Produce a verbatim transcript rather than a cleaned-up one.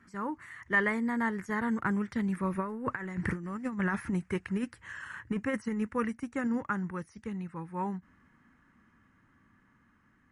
Zao lalaina nalzara no anolotra ny vaovao Alain Bruno ny ao amin'ny lafiny teknika, ny pejy ny politika no anomboantsika ny vaovao.